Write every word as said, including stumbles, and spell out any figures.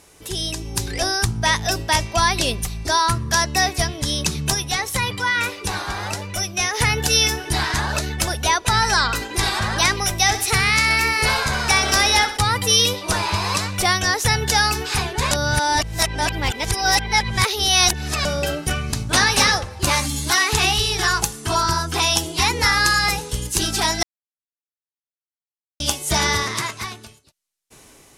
Thiên ướp ba ướp ba quá圓，個個都中意。沒有西瓜，沒有香蕉，沒有菠蘿，也沒有橙，但我有果子，在我心中。我得得埋得我得把牽。我有仁愛喜樂和平忍耐，慈祥。